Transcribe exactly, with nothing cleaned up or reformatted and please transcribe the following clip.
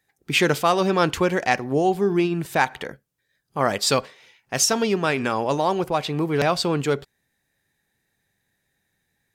Be sure to follow him on Twitter at Wolverine Factor. Alright, so as some of you might know, along with watching movies, I also enjoy